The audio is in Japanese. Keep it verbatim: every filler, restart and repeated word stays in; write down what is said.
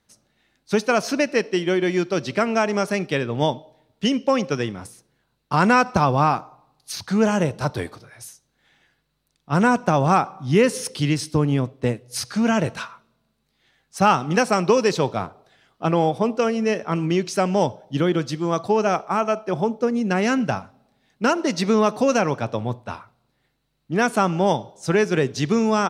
そしたら全てっていろいろ言うと時間がありませんけれども、ピンポイントで言います。あなたは作られたということです。あなたはイエス・キリストによって作られた。さあ、皆さんどうでしょうか。あの、本当にね、あの、みゆきさんもいろいろ自分はこうだ、ああだって本当に悩んだ。なんで自分はこうだろうかと思った。皆さんもそれぞれ自分は